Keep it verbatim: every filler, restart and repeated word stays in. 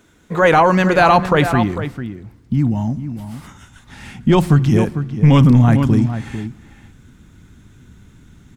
Great, I'll remember that. I'll pray for you. I'll pray for you. You won't. You won't. You'll forget, You'll forget more than likely. More than likely.